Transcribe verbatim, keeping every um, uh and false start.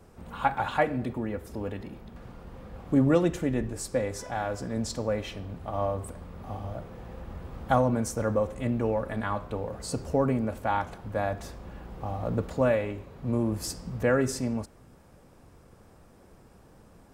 a heightened degree of fluidity. We really treated the space as an installation of uh, elements that are both indoor and outdoor, supporting the fact that uh, the play moves very seamlessly.